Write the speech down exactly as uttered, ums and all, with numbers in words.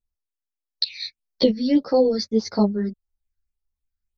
The vehicle was discovered.